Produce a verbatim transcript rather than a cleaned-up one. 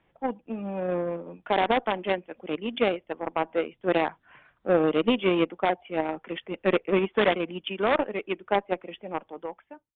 cu, care aveau tangență cu religia. Este vorba de istoria religiei, educația creștin, istoria religiilor, educația creștin-ortodoxă.